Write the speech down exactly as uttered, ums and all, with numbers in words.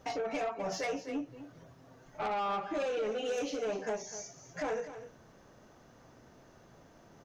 National health or safety, uh, creating a mediation and cons cons